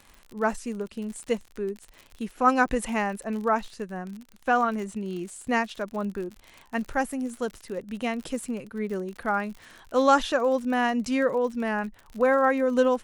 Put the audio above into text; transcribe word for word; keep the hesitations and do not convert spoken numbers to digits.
rusty-looking, stiff boots. He flung up his hands and rushed to them, fell on his knees, snatched up one boot, and pressing his lips to it, began kissing it greedily, crying, "Elisha, old man, dear old man, where are your little